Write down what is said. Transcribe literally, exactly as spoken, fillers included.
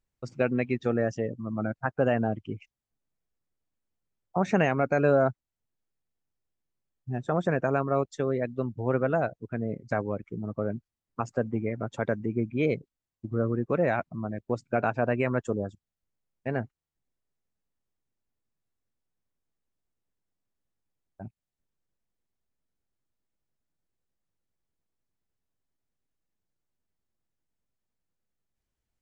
Coast guard নাকি চলে আসে, মানে থাকতে দেয় না আর কি। সমস্যা নেই, আমরা তাহলে আহ, হ্যাঁ সমস্যা নেই, তাহলে আমরা হচ্ছে ওই একদম ভোরবেলা ওখানে যাবো আর কি, মনে করেন পাঁচটার দিকে বা ছয়টার দিকে গিয়ে ঘোরাঘুরি করে আ- মানে কোস্টগার্ড আসার আগে আমরা চলে আসবো, তাই না?